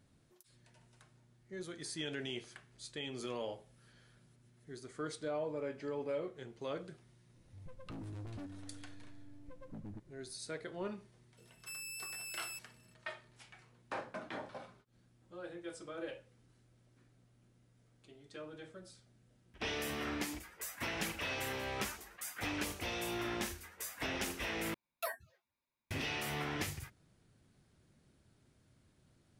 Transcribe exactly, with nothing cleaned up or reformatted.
Here's what you see underneath, stains and all. Here's the first dowel that I drilled out and plugged. There's the second one. Well, I think that's about it. Can you tell the difference?